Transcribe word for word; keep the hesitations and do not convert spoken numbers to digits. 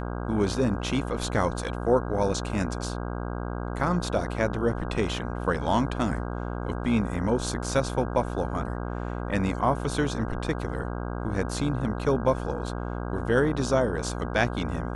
who was then Chief of Scouts at Fort Wallace, Kansas. Comstock had the reputation for a long time of being a most successful buffalo hunter, and the officers in particular who had seen him kill buffaloes were very desirous of backing him